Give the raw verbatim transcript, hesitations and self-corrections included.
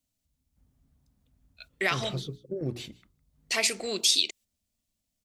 然后但它是固体。它是固体的。